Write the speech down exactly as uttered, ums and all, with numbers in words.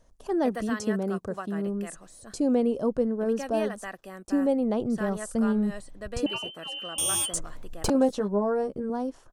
Can there be too many perfumes, too many open rosebuds, too many nightingales singing, too, too much aurora in life?